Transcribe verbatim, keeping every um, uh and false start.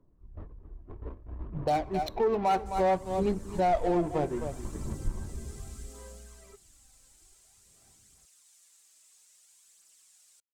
The school mascot is the Wolverine.